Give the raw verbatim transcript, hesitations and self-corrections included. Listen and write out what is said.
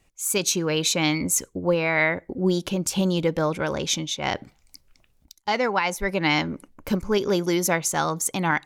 situations where we continue to build relationship. Otherwise, we're going to completely lose ourselves in our